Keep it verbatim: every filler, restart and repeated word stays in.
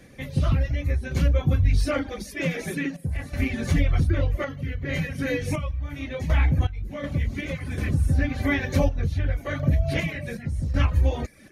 And trying to niggas is living with these circumstances. S P's the same, I still working businesses. Work money to rack money, working businesses. Niggas ran and told them shit and worked in Kansas. Stop for